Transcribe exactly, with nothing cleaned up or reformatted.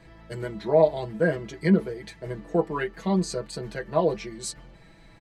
and then draw on them to innovate and incorporate concepts and technologies